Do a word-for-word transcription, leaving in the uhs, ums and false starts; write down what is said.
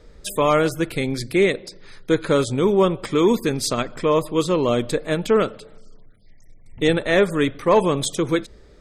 as far as the king's gate, because no one clothed in sackcloth was allowed to enter it. In every province to which